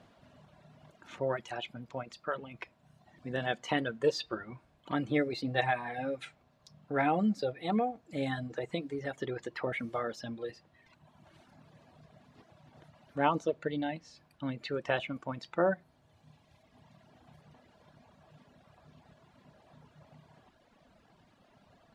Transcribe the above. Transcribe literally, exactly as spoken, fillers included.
four attachment points per link. We then have ten of this sprue. On here we seem to have rounds of ammo, and I think these have to do with the torsion bar assemblies. Rounds look pretty nice, only two attachment points per.